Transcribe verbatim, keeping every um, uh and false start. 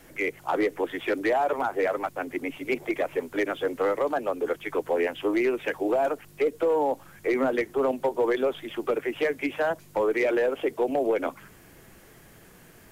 que había exposición de armas, de armas antimisilísticas en pleno centro de Roma, en donde los chicos podían subirse, jugar. Esto, en una lectura un poco veloz y superficial quizás, podría leerse como, bueno,